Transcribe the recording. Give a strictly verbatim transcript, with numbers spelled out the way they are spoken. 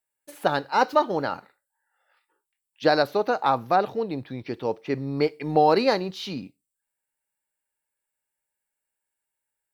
صنعت و هنر. جلسات اول خوندیم تو این کتاب که معماری یعنی چی.